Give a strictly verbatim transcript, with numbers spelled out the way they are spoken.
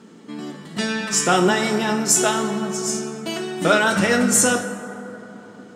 Stanna ingenstans för att hälsa